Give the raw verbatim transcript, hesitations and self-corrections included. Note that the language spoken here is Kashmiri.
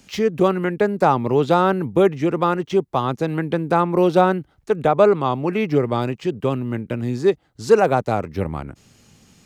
چھِ دۄن منٹَن تام روزان، بٔڑۍ جُرمانہٕ چھِ پانژن منٹَن تام روزان، تہٕ ڈبل معموٗلی جُرمانہٕ چھِ دۄن منٹَن ہٕنٛز زٕ لگاتار جُرمانہٕ۔